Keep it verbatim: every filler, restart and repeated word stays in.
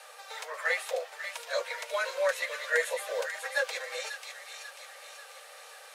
You were grateful. Now give me one more thing to be grateful for. Wouldn't that be me?